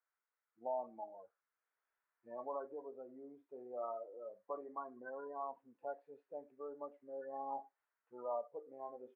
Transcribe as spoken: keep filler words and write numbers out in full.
lawnmower. And what I did was I used a, uh, a buddy of mine, Mariano from Texas. Thank you very much, Mariano, for uh, putting me onto this